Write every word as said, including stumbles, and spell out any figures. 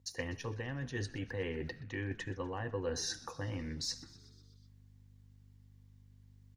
Substantial damages be paid due to the libelous claims.